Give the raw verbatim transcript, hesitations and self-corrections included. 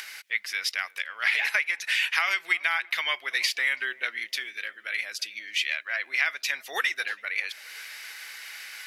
exist out there, right? Yeah. Like, it's, how have we not come up with a standard W two that everybody has to use yet, right? We have a ten forty that everybody has.